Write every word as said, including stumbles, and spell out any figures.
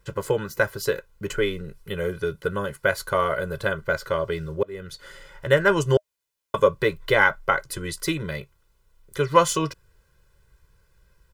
a performance deficit between, you know, the, the ninth best car and the tenth best car being the Williams. And then there was no other big gap back to his teammate, because Russell